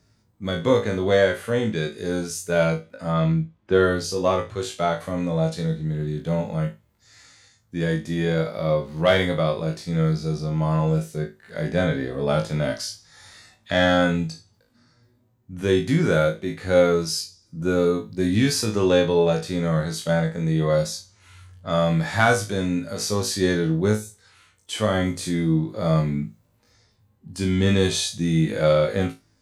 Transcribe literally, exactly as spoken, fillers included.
my book and the way I framed it is that um, there's a lot of pushback from the Latino community who don't like the idea of writing about Latinos as a monolithic identity or Latinx. And they do that because the the use of the label Latino or Hispanic in the U S um, has been associated with trying to um, diminish the uh, in,